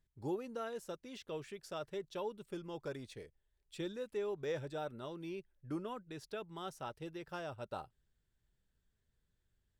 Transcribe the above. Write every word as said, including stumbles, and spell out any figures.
ગોવિંદાએ સતીશ કૌશિક સાથે ચૌદ ફિલ્મો કરી છે, છેલ્લે તેઓ બે હજાર નવની 'ડુ નોટ ડિસ્ટર્બ'માં સાથે દેખાયા હતા.